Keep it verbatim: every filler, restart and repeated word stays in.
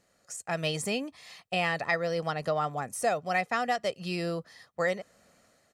amazing, and I really want to go on one. So when I found out that you were in